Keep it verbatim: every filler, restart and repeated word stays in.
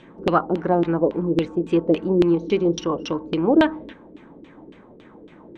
Аграрного университета имени Ширин Шоу Шолтимура